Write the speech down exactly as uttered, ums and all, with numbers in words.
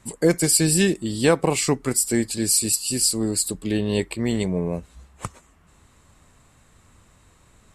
В этой связи я прошу представителей свести свои выступления к минимуму.